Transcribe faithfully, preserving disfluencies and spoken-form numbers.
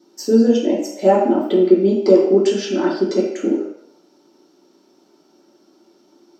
französischen Experten auf dem Gebiet der gotischen Architektur.